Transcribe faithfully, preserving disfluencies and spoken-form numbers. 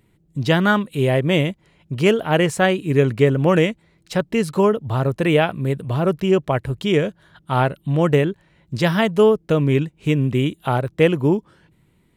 ᱡᱟᱱᱟᱢ ᱮᱭᱟᱭ ᱢᱮ ᱜᱮᱞᱟᱨᱮᱥᱟᱭ ᱤᱨᱟᱹᱞᱜᱮᱞ ᱢᱚᱲᱮ ᱪᱷᱚᱛᱛᱤᱥᱜᱚᱲ, ᱵᱷᱟᱨᱚᱛ ᱨᱮᱭᱟᱜ ᱢᱤᱫ ᱵᱷᱟᱨᱚᱛᱤᱭᱟᱹ ᱯᱟᱴᱚᱠᱤᱭᱟᱹ ᱟᱨ ᱢᱚᱰᱮᱞ, ᱡᱟᱦᱟᱸᱭ ᱫᱚ ᱛᱟᱢᱤᱞ, ᱦᱤᱱᱫᱤ ᱟᱨ ᱛᱮᱞᱮᱜᱩ